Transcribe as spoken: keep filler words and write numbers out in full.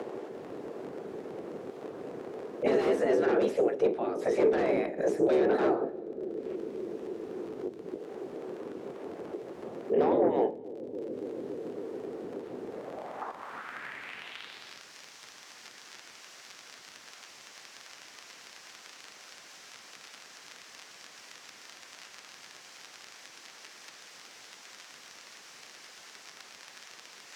Es, es, es bravísimo el tipo, o sea, siempre es muy enojado. No.